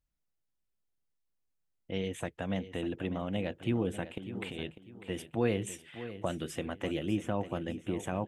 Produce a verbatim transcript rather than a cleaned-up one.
Exactamente, el primado negativo es aquello que después, cuando se materializa o cuando empieza a